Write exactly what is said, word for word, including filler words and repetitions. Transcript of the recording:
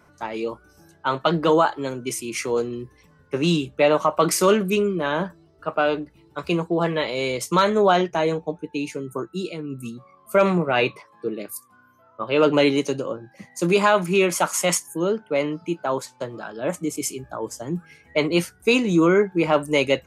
tayo. Ang paggawa ng decision tree. Pero kapag solving na, kapag ang kinukuha na is manual tayong computation for E M V from right to left. Okay, wag malilito doon. So we have here successful twenty thousand dollars. This is in thousand. And if failure, we have negative